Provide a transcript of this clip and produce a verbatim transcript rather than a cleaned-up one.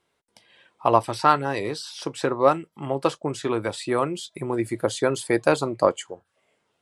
A la façana est s'observen moltes consolidacions i modificacions fetes en totxo.